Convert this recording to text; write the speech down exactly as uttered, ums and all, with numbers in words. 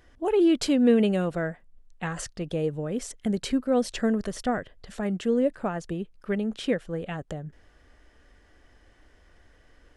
"What are you two mooning over?" asked a gay voice, and the two girls turned with a start to find Julia Crosby grinning cheerfully at them.